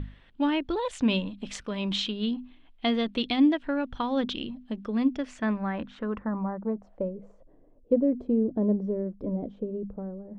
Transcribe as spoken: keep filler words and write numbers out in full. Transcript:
"Why, bless me!" exclaimed she, as at the end of her apology a glint of sunlight showed her Margaret's face, hitherto unobserved in that shady parlor.